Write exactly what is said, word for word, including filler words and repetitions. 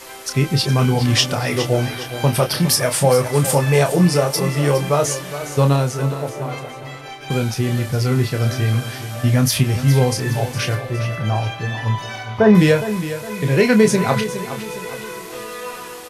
Es geht nicht immer nur um die Steigerung von Vertriebserfolg und von mehr Umsatz und wie und was, sondern es sind oftmals die Themen, die persönlicheren Themen, die ganz viele Heroes eben auch beschäftigen. Genau. Und sprechen wir in regelmäßigen Abständen.